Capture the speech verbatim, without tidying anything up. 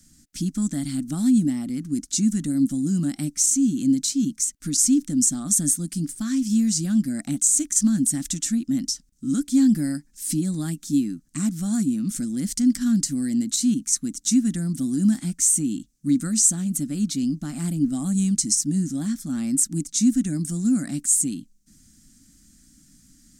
People that had volume added with Juvederm Voluma X C in the cheeks perceived themselves as looking five years younger at six months after treatment. Look younger, feel like you. Add volume for lift and contour in the cheeks with Juvederm Voluma X C. Reverse signs of aging by adding volume to smooth laugh lines with Juvederm Volure X C.